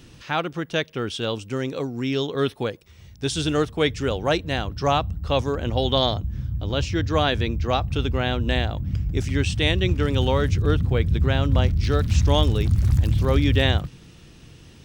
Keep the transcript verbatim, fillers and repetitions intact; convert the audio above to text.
How to protect ourselves during a real earthquake. This is an earthquake drill. Right now, drop, cover, and hold on. Unless you're driving, drop to the ground now. If you're standing during a large earthquake, the ground might jerk strongly and throw you down.